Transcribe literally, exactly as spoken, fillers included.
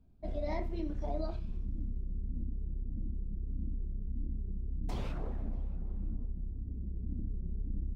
Get out of me, Michaela.